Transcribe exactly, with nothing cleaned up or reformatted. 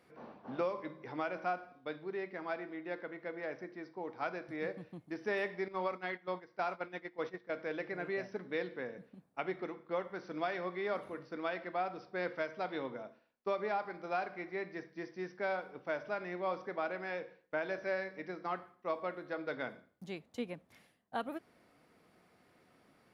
लोग हमारे साथ मजबूरी है कि हमारी मीडिया कभी कभी ऐसी चीज को उठा देती है जिससे एक दिन में ओवरनाइट लोग स्टार बनने की कोशिश करते हैं, लेकिन अभी ये सिर्फ बेल पे है। अभी कोर्ट में सुनवाई होगी और सुनवाई के बाद उस पर फैसला भी होगा। तो अभी आप इंतजार कीजिए, जिस जिस चीज का फैसला नहीं हुआ उसके बारे में पहले से it is not proper to jump the gun. जी ठीक है।